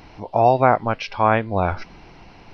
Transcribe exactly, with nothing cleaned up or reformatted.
all that much time left.